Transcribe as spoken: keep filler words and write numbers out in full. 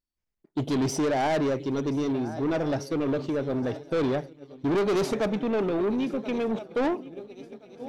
y que lo hiciera Arya, que no tenía ninguna relación o lógica con la historia. Yo creo que de ese capítulo lo único que me gustó